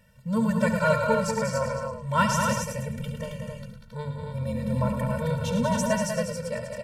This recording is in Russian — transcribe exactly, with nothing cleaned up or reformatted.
Ну, мы так, а Коля сказал, мастер изобретает. Имею в виду Марк Анатольевич. Мы остались в результате.